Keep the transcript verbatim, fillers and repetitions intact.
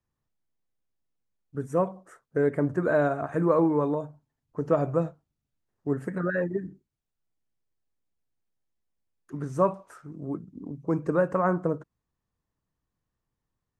بالظبط. آه، كانت بتبقى حلوه قوي والله، كنت بحبها. والفكره بقى إيه؟ بالظبط. و- وكنت بقى طبعا انت